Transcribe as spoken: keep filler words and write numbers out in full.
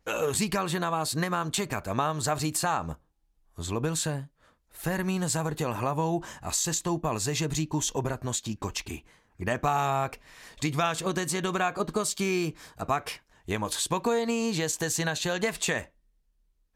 Říkal, že na vás nemám čekat a mám zavřít sám. Zlobil se? Fermín zavrtěl hlavou a sestoupal ze žebříku s obratností kočky. Kde pak? Vždyť váš otec je dobrák od kosti. A pak je moc spokojený, že jste si našel děvče.